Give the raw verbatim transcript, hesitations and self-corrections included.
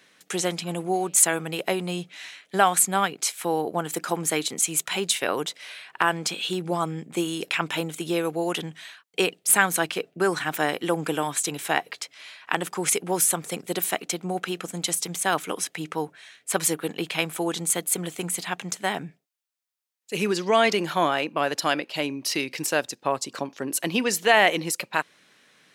presenting an awards ceremony only last night for one of the comms agencies, Pagefield, and he won the Campaign of the Year award, and it sounds like it will have a longer lasting effect. And of course, it was something that affected more people than just himself. Lots of people subsequently came forward and said similar things had happened to them. So he was riding high by the time it came to Conservative Party conference, and he was there in his capacity